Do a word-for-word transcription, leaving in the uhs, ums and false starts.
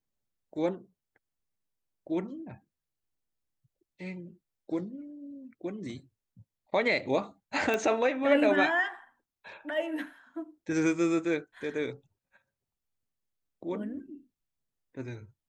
Cuốn. Cuốn à? Em cuốn cuốn gì? Khó nhỉ? Ủa? Sao mới mới bắt Đây đầu mà? mà. Đây mà. Từ từ từ từ từ từ từ. Cuốn. Cuốn. Từ từ.